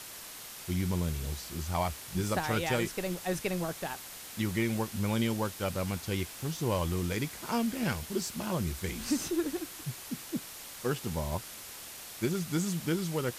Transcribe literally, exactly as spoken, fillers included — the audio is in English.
for you millennials. This is how I. This is Sorry, I'm trying yeah, to tell I was you. Getting, I was getting worked up. You were getting work, millennial worked up. I'm gonna tell you. First of all, little lady, calm down. Put a smile on your face. First of all, this is this is this is where they're